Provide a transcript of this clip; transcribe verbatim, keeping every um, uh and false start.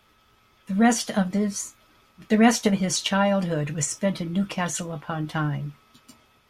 The rest of this, the rest of his childhood was spent in Newcastle upon Tyne.